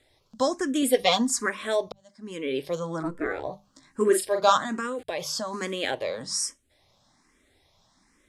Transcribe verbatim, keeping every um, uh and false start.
Both of these events were held by the community for the little girl, who was forgotten about by so many others.